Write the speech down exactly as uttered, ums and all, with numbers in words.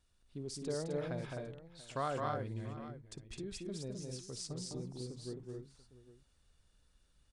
He was staring ahead, striving to pierce the mist for some glimpse of roof.